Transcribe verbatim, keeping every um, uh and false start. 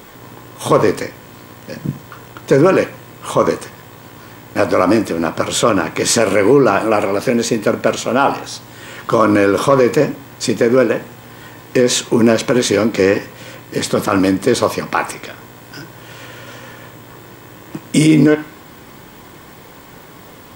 Jódete. ¿Te duele? Jódete. Naturalmente, una persona que se regula en las relaciones interpersonales con el jódete, si te duele, es una expresión que es totalmente sociopática. Y no